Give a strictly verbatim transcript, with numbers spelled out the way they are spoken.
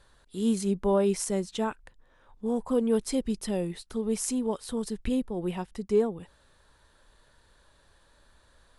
"Easy, boy," says Jack. "Walk on your tippy toes till we see what sort of people we have to deal with."